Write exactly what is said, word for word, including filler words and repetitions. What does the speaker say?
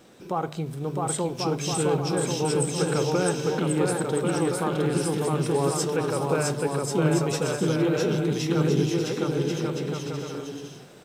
Parking w Nowosolcu przy P K P i jest tutaj dużo otwartych sytuacji P K P. Myślę, że to jest ciekawe.